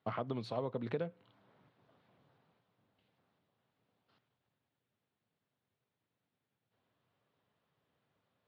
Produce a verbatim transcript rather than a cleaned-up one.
مع حد من صحابك قبل كده؟